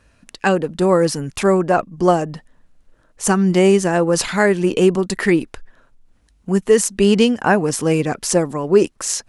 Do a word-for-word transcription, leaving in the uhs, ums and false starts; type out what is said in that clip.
out of doors and throwed up blood. Some days I was hardly able to creep. With this beating I was laid up several weeks.